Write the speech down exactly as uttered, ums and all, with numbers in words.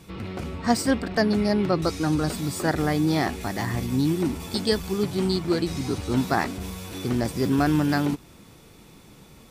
Hasil pertandingan babak enam belas besar lainnya pada hari Minggu tiga puluh Juni dua ribu dua puluh empat. Timnas Jerman menang